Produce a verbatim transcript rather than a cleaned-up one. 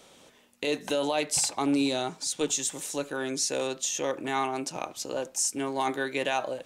it the lights on the uh, switches were flickering, so it's short now on top, so that's no longer a good outlet.